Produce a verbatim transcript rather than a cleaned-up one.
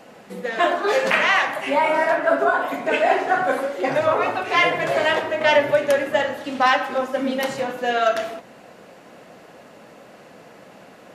Ja, ja, dokładnie. În momentul în care personajul pe care voi doriți să-l schimbați o să vină și o să